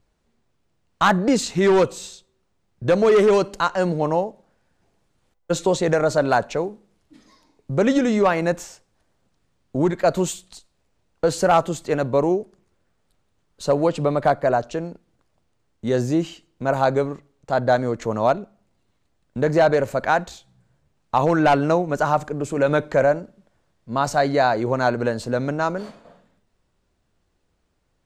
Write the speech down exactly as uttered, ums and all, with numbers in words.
አዲስ ህይወት ደሞ የህይወት ጣዕም ሆኖ ክርስቶስ የደረሰላቸው በልዩ ልዩ አይነት ውድቀት ውስጥ እስራት ውስጥ የነበሩ ሰዎች በመካከላችን የዚህ መርሃ ግብር ታዳሚዎች ሆነዋል እንደ እግዚአብሔር ፈቃድ አሁን ላልነው መጽሐፍ ቅዱሱ ለመከረን ማሳያ ይሆናል ብለን ስለምናምን